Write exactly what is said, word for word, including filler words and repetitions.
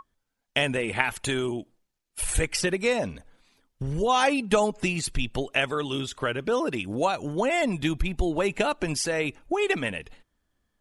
and they have to fix it again. Why don't these people ever lose credibility? What, when do people wake up and say, wait a minute,